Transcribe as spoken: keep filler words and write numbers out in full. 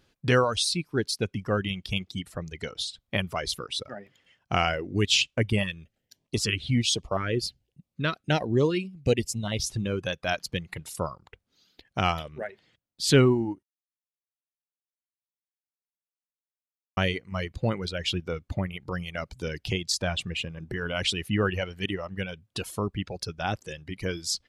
there are secrets that the Guardian can't keep from the Ghost, and vice versa. Right. Uh, which, again, is it a huge surprise? Not not really, but it's nice to know that that's been confirmed. Um, right. So my my point was actually the point bringing up the Cade stash mission, and Beard. Actually, if you already have a video, I'm going to defer people to that then, because